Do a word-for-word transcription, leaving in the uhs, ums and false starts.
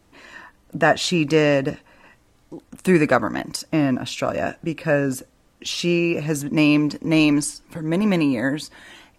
that she did through the government in Australia, because she has named names for many, many years